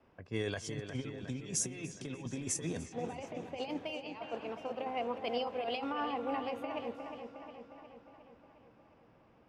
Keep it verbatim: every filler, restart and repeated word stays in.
a que la gente que lo utilice, que lo utilice bien. Me parece excelente porque nosotros hemos tenido problemas algunas veces